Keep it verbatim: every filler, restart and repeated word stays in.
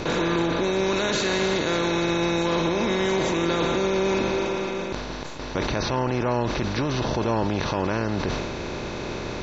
و کسانی را که جز خدا می‌خوانند